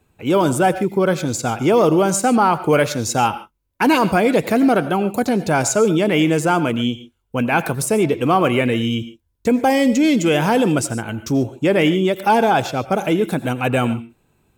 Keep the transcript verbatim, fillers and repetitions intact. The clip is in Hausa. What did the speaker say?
yawan zafi ko rashinsa, yawan ruwan sama ko rashinsa. Ana amfani da kalmar don kwatanta sauyin yanayi na zamani wanda aka fi sani da ɗumamar yanayi. Tun bayan juyin juya halin masana'antu, yanayi ya ƙara shafar ayyukan ɗan adam.